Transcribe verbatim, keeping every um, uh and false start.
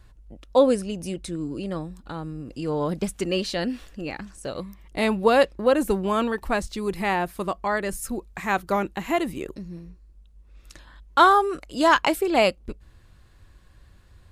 always leads you to, you know, um, your destination. Yeah. So. And what what is the one request you would have for the artists who have gone ahead of you? Mm-hmm. Um. Yeah, I feel like